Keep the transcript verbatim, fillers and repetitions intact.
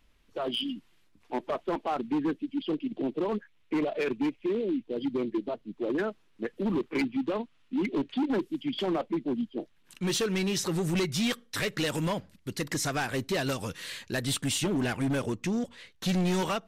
il s'agit en passant par des institutions qui le contrôlent, et la R D C, il s'agit d'un débat citoyen, mais où le président, lui, aucune institution n'a pris position. Monsieur le ministre, vous voulez dire très clairement, peut-être que ça va arrêter alors la discussion ou la rumeur autour, qu'il n'y aura